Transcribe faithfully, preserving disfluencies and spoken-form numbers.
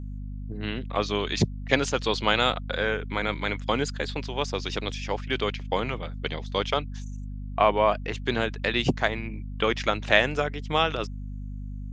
Mhm. Also, ich kenne es halt so aus meiner äh, meiner meinem Freundeskreis und so was. Also, ich habe natürlich auch viele deutsche Freunde, weil ich bin ja aus Deutschland. Aber ich bin halt ehrlich kein Deutschland-Fan, sage ich mal. Also